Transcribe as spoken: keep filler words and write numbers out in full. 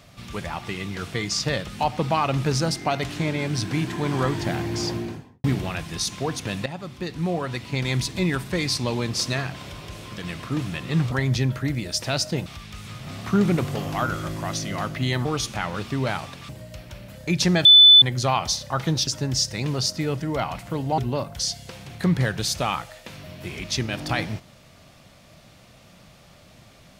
without the in-your-face hit off the bottom possessed by the Can-Am's V-twin Rotax. We wanted this Sportsman to have a bit more of the Can-Am's in-your-face low-end snap, with an improvement in range in previous testing. Proven to pull harder across the R P M horsepower throughout. H M F exhausts are consistent stainless steel throughout for long looks. Compared to stock, the H M F Titan